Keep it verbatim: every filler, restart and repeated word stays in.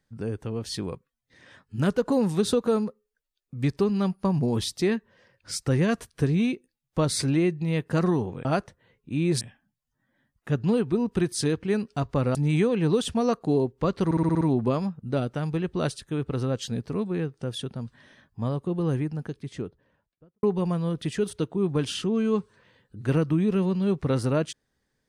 до этого всего. На таком высоком бетонном помосте стоят три последние коровы от и из. К одной был прицеплен аппарат. С нее лилось молоко по трубам. Да, там были пластиковые прозрачные трубы. Это все там. Молоко было видно, как течет. По трубам оно течет в такую большую градуированную прозрачную.